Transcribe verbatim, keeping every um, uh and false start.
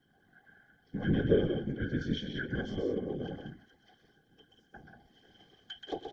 Где-то две тысячи девятнадцатого года.